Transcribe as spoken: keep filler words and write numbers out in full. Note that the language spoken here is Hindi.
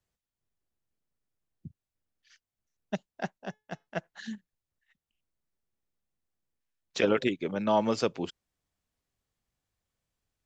चलो ठीक है, मैं नॉर्मल सा पूछ।